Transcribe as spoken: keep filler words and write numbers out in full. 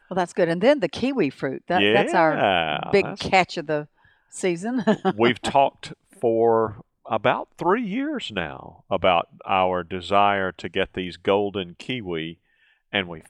Well, that's good. And then the kiwi fruit. That, yeah, that's our big that's, catch of the season. We've talked for about three years now about our desire to get these golden kiwi, and we